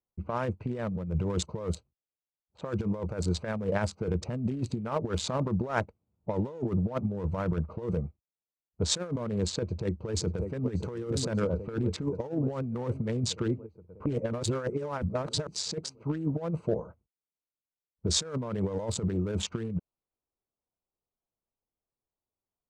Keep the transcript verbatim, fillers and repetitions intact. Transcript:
five p m when the doors close. Sergeant Lopez's family asks that attendees do not wear somber black, while Lowe would want more vibrant clothing. The ceremony is set to take place at the Findlay Toyota Center at thirty-two oh one North Main Street, six three one four. The ceremony will also be live-streamed